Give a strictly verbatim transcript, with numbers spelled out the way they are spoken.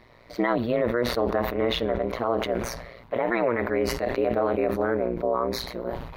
It's no universal definition of intelligence, but everyone agrees that the ability of learning belongs to it.